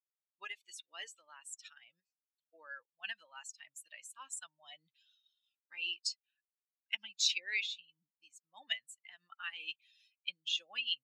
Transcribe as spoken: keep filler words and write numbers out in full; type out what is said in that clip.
what if this was the last time, or one of the last times that I saw someone, right? Am I cherishing these moments? Am I enjoying